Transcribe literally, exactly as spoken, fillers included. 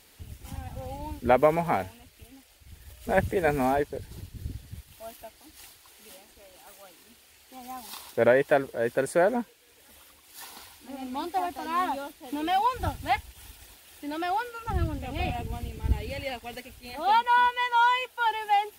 ¿Las va a mojar? No, espinas no hay, pero... O está con... Bien, si hay agua ahí. Sí hay agua. Pero ahí está el, ahí está el suelo. En el monte voy parado. No me hundo, ¿ves? Si no me hundo, no me hundo. No hay algún animal ahí, él y recuerda que quién... Oh, no me doy por